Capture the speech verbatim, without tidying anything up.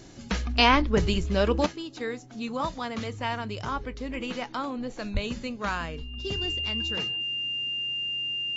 And with these notable features, you won't want to miss out on the opportunity to own this amazing ride. Keyless entry,